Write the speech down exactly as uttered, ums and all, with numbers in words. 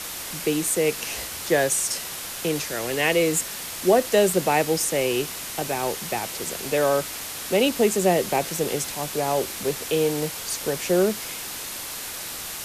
basic just intro, and that is, what does the Bible say about baptism? There are many places that baptism is talked about within Scripture,